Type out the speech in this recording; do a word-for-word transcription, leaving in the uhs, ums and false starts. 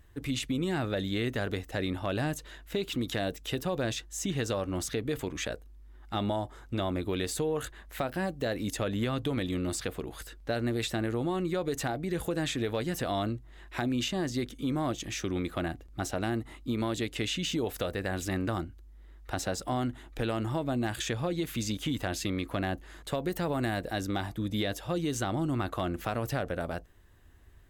پیشبینی اولیه در بهترین حالت فکر می‌کرد کتابش سی هزار نسخه بفروشد. اما نام گل سرخ فقط در ایتالیا دو میلیون نسخه فروخت. در نوشتن رمان یا به تعبیر خودش روایت آن همیشه از یک ایماج شروع می کند. مثلا ایماج کشیشی افتاده در زندان. پس از آن پلانها و نقشه های فیزیکی ترسیم می کند تا بتواند از محدودیت های زمان و مکان فراتر برود.